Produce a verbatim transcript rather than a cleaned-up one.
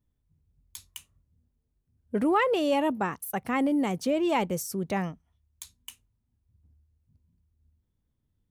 Ruwa ne ya raba tsakanin Najeriya da Sudan.